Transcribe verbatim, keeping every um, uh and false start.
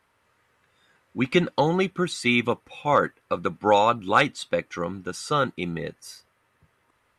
We can only perceive a part of the broad light spectrum the Sun emits.